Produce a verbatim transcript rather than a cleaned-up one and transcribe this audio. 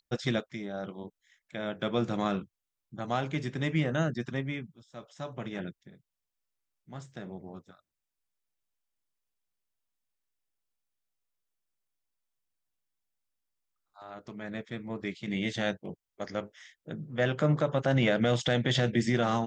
अच्छी लगती है यार वो। क्या डबल धमाल, धमाल के जितने भी है ना, जितने भी सब सब बढ़िया लगते हैं। मस्त है वो बहुत ज्यादा। हाँ तो मैंने फिर वो देखी नहीं है शायद वो, मतलब वेलकम का पता नहीं यार, मैं उस टाइम पे शायद बिजी रहा हूँ।